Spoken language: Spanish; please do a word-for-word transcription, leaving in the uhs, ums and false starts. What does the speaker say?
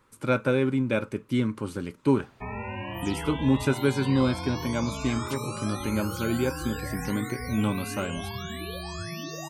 trata de brindarte tiempos de lectura. ¿Listo? Muchas veces no es que no tengamos tiempo o que no tengamos la habilidad, sino que simplemente no nos sabemos